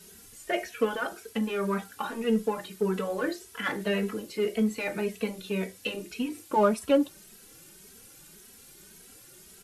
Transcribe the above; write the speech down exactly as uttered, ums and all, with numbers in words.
Six products and they are worth one hundred and forty-four dollars, and now I'm going to insert my skincare empties for skin.